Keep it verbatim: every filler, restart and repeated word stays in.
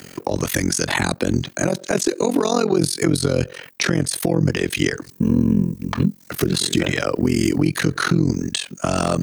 all the things that happened. And that's it. Overall, it was it was a transformative year mm-hmm. for the studio. We we cocooned. Um,